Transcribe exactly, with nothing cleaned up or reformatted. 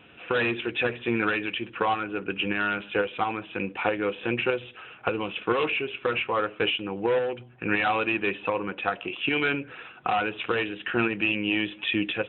phrase for texting the razor-toothed piranhas of the genera Ceresalmus and Pygocentris are the most ferocious freshwater fish in the world. In reality, they seldom attack a human. Uh, this phrase is currently being used to test